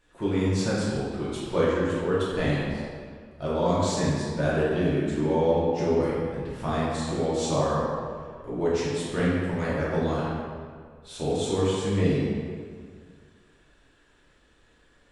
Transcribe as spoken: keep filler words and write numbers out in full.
fully insensible to its pleasures or its pains, I long since bade adieu to all joy and defiance to all sorrow, but what should spring from my Eveline, sole source to me,